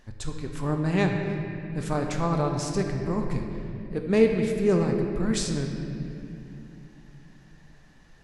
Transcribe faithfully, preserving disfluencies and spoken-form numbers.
I took it for a man. If I trod on a stick and broke it, it made me feel like a person.